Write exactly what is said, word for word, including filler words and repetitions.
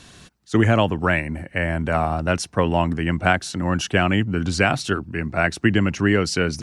So we had all the rain, and uh, that's prolonged the impacts in Orange County, the disaster impacts. Pete Demetrio says